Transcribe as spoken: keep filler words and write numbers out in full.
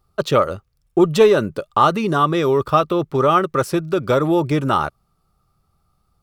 વિંધ્યાચળ, ઉજ્જયંત આદિ નામે ઓળખાતો પુરાણ પ્રસિદ્ધ ગરવો ગિરનાર.